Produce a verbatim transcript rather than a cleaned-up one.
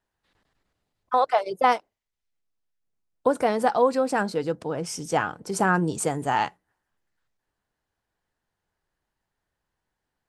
我感觉在，我感觉在欧洲上学就不会是这样，就像你现在。